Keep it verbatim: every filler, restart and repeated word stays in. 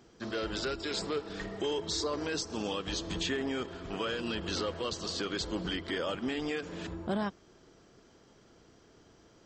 Обязательства по совместному обеспечению военной безопасности Республики Армения.